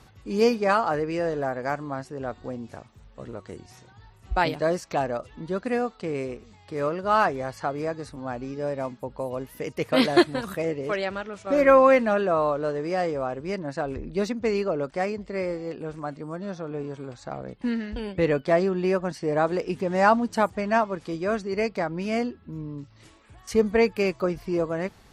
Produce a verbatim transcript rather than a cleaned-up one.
Y ella ha debido de largar más de la cuenta, por lo que dice. Vaya. Entonces, claro, yo creo que, que Olga ya sabía que su marido era un poco golfete con las mujeres. Por llamarlo suave. Pero bueno, lo, lo debía llevar bien. O sea, yo siempre digo, lo que hay entre los matrimonios solo ellos lo saben. Uh-huh. Pero que hay un lío considerable y que me da mucha pena porque yo os diré que a mí él, mmm, siempre que coincido con él,